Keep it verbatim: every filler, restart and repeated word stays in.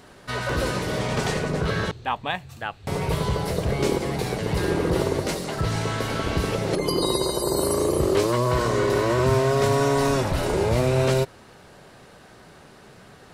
ดับไหมดับ